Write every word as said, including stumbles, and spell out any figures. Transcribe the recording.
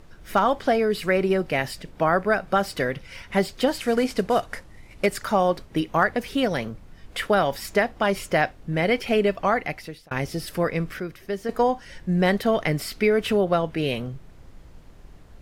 Foul Players radio guest Barbara Bustard has just released a book. It's called The Art of Healing, twelve step-by-step meditative art exercises for improved physical, mental, and spiritual well-being.